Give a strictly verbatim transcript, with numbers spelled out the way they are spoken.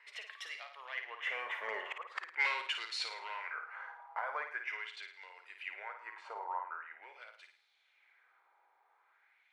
Joystick to the upper right will change from joystick mode to accelerometer. I like the joystick mode. If you want the accelerometer, you will have to...